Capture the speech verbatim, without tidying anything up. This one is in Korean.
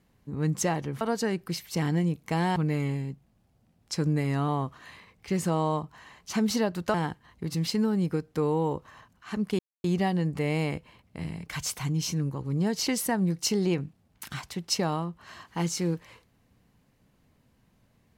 문자를 떨어져 있고 싶지 않으니까 보내줬네요. 그래서 잠시라도 떠나 요즘 신혼이고 또 함께 일하는데 같이 다니시는 거군요. 칠삼육칠 님. 아, 좋죠. 아주